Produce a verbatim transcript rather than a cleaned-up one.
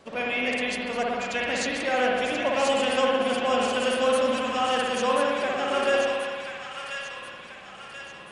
Zupełnie inne chcieliśmy to zakończyć jak najszybciej, ale fizyk pokazał, że zarówno zespoły są wyrównane z poziomem i tak naprawdę